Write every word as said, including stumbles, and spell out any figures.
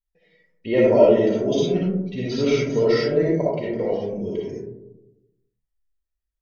Der war die Drosen, die inzwischen vollständig abgebrochen wurde.